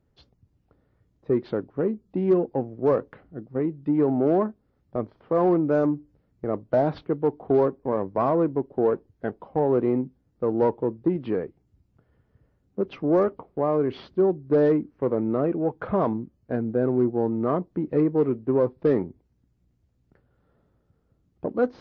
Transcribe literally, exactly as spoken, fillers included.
It takes a great deal of work, a great deal more than throwing them in a basketball court or a volleyball court and call it in the local D J. Let's work while it is still day, for the night will come, and then we will not be able to do a thing. But let's